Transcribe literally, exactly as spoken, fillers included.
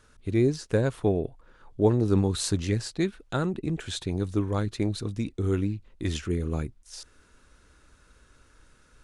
It is, therefore, one of the most suggestive and interesting of the writings of the early Israelites.